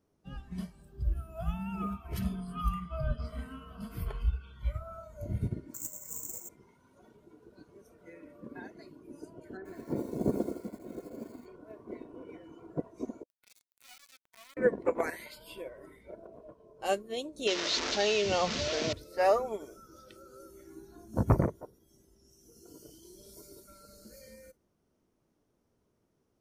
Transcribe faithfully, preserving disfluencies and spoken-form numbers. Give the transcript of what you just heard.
Blaster. I think he was playing off himself.